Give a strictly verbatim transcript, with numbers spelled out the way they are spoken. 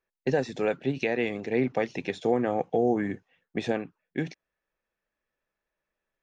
Edasi tuleb riigi äriühing Rail Baltic Estonia O Ü, mis on ühtlasi